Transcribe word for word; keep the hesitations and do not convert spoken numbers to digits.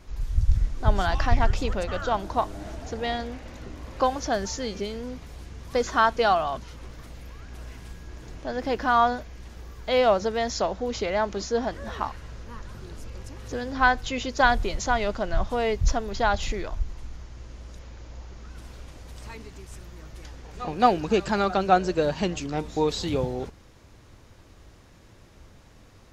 那我们来看一下 Keep 的一个状况，这边工程师已经被擦掉了，但是可以看到 A L 这边守护血量不是很好，这边他继续站在点上，有可能会撑不下去哦。哦，那我们可以看到刚刚这个 Henge 那波是有